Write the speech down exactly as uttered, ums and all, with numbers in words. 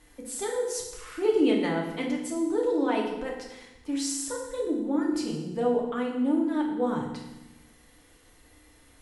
It sounds pretty enough, and it's a little like, but there's something wanting, though I know not what.